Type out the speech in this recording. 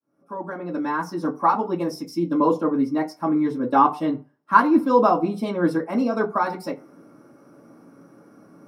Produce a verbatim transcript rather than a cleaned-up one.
programming of the masses are probably going to succeed the most over these next coming years of adoption. How do you feel about VeChain, or is there any other projects that